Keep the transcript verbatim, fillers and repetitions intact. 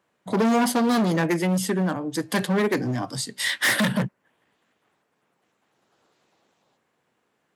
子供がそんなに投げ銭するなら絶対止めるけどね、私。